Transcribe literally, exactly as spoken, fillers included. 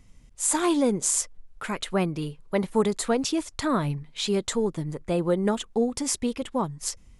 "Silence!" cried Wendy, when for the twentieth time she had told them that they were not all to speak at once.